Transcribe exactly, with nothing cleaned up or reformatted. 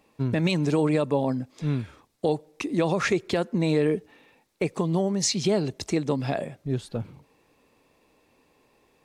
mm. med minderåriga barn. Mm. Och jag har skickat ner ekonomisk hjälp till de här. Just det.